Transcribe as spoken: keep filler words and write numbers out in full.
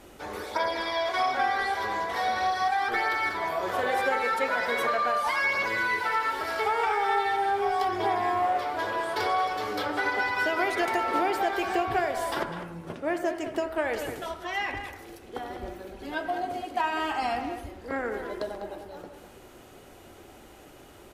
So let's go to check natin sa labas. So where's the where's the TikTokers? Where's the TikTokers? TikToker. Yung abang na tita, em.